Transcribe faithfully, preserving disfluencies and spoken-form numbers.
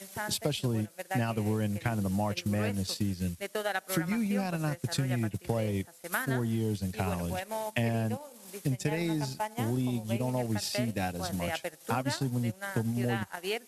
especially now that we're in kind of the March Madness season. For you, you had an opportunity to play four years in college, and in today's league, you don't always see that as much. Obviously, when you, the more